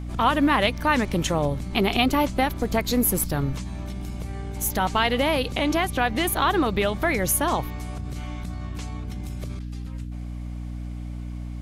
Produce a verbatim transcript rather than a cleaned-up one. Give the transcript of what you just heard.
automatic climate control, and an anti-theft protection system. Stop by today and test drive this automobile for yourself.